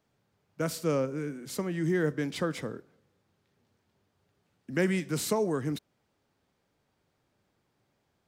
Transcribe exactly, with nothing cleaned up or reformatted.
That's the, some of you here have been church hurt. Maybe the sower himself.